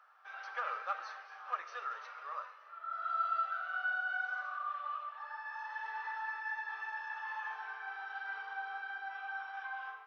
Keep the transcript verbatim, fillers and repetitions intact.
to go. That was quite exhilarating, you're right.